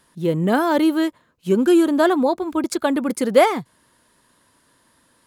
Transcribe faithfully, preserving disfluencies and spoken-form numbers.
என்ன அறிவு, எங்க இருந்தாலும் மோப்பம் பிடிச்சு கண்டுபிடிச்சிருதே.